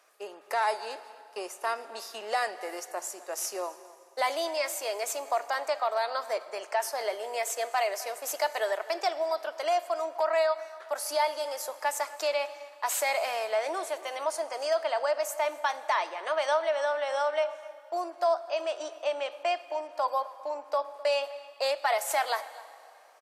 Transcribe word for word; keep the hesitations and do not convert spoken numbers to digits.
en calle que están vigilantes de esta situación. La línea cien, es importante acordarnos de, del caso de la línea cien para agresión física, pero de repente algún otro teléfono, un correo, por si alguien en sus casas quiere hacer eh, la denuncia. Tenemos entendido que la web está en pantalla, ¿no? doble u doble u doble u punto mimp punto gob punto pe para hacerla.